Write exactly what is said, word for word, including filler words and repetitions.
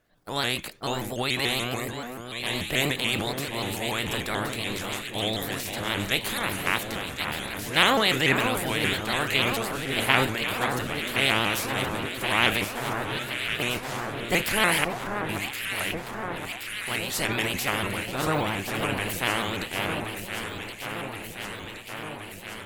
like avoiding and been able to avoid the Dark Angels all this time. They kind of have to be because not only have they been avoiding the Dark Angels, they haven't been corrupted by chaos, they've been thriving. I mean, they kind of have, like, like, like you said, Mini John Wick. Otherwise, they would have been found and